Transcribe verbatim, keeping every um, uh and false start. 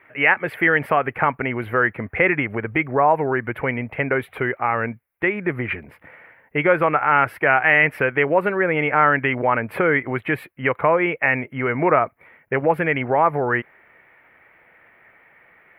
The atmosphere inside the company was very competitive, with a big rivalry between Nintendo's two R and D divisions. He goes on to ask, uh, answer, there wasn't really any R and D one and two, it was just Yokoi and Uemura. There wasn't any rivalry.